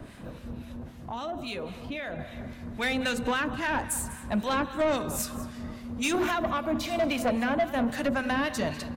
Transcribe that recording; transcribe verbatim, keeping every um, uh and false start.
All of you here, wearing those black hats and black robes, you have opportunities that none of them could have imagined.